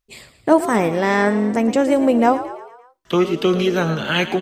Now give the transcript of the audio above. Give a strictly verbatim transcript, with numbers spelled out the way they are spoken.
đâu phải là dành cho riêng mình đâu. Tôi thì tôi nghĩ rằng ai cũng